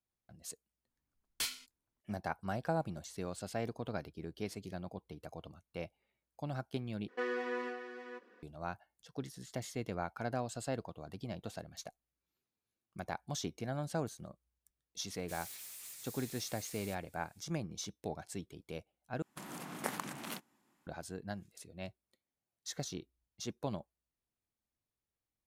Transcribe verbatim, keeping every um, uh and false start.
なんです。また、前かがみの姿勢を支えることができる形跡が残っていたこともあって、この発見により、というのは直立した姿勢では体を支えることはできないとされました。また、もしティラノサウルスの姿勢が直立した姿勢であれば、地面に尻尾がついていて、歩くはずなんですよね。しかし、尻尾の